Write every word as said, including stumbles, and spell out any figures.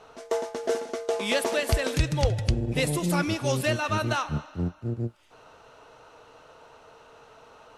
Y esto es el ritmo de sus amigos de la banda.